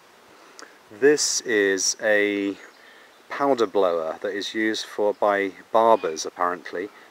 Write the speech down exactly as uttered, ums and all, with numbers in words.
This is a powder blower that is used for by barbers apparently